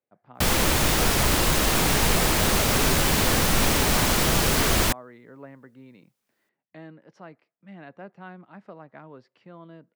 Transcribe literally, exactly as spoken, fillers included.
Ferrari or Lamborghini. And it's like, man, at that time, I felt like I was killing it.